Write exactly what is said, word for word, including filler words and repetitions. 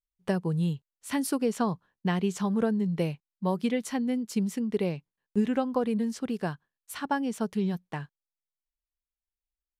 걷다 보니 산속에서 날이 저물었는데 먹이를 찾는 짐승들의 으르렁거리는 소리가 사방에서 들렸다.